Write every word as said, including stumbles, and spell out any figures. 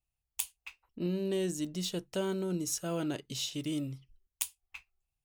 Nne zidisha tano ni sawa na ishirini.